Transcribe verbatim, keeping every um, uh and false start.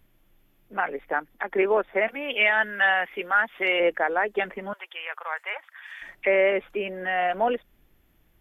Μάλιστα. Ακριβώς, Θέμη. Εάν θυμάσαι καλά και αν θυμούνται και οι ακροατές, ε, στην, μόλις